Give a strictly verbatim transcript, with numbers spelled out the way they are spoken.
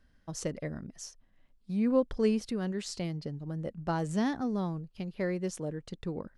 said Aramis. "You will please to understand, gentlemen, that Bazin alone can carry this letter to Tours."